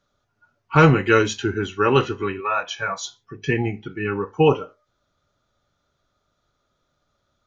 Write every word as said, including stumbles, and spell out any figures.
Homer goes to his relatively large house pretending to be a reporter.